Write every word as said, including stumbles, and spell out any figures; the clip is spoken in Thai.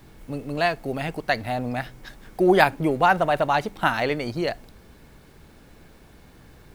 มึงมึงแรกกูไม่ให้กูแต่งแทนมึงไหมกูอยากอยู่บ้านสบายๆชิบหายเลยเนี่ยไอ้เหี้ย